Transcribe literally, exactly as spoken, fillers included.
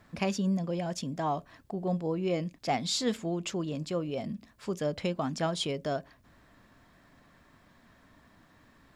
很开心能够邀请到故宫博物院展示服务处研究员，负责推广教学的